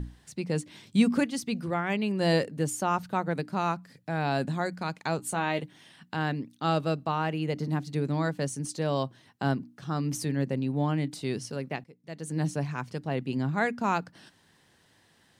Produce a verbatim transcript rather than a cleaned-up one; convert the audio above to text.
because you could just be grinding the the soft cock or the cock, uh, the hard cock outside um, of a body that didn't have to do with an orifice and still um, come sooner than you wanted to. So like that that doesn't necessarily have to apply to being a hard cock.